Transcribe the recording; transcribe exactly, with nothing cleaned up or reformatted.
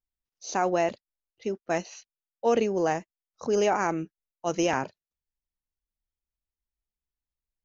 llawer, rhywbeth, o rywle, chwilio am, oddi ar.